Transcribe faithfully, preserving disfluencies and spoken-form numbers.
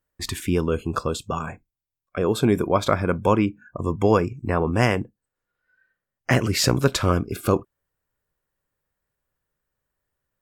as to fear lurking close by. I also knew that whilst I had a body of a boy, now a man, at least some of the time it felt